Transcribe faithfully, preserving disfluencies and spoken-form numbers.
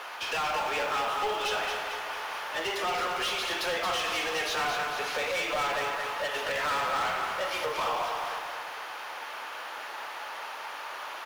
daar nog weer aan verbonden zijn. En dit waren dan precies de twee assen die we net zagen, de P E-waarde en de pH-waarde. En die bepaalt